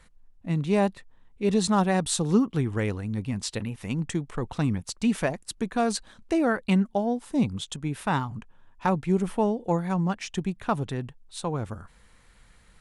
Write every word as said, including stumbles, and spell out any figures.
And yet, it is not absolutely railing against anything to proclaim its defects, because they are in all things to be found, how beautiful or how much to be coveted soever.